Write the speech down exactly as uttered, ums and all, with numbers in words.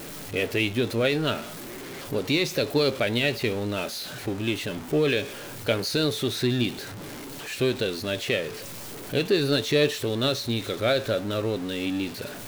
Это идет война. Вот есть такое понятие у нас в публичном поле – консенсус элит. Что это означает? Это означает, что у нас не какая-то однородная элита.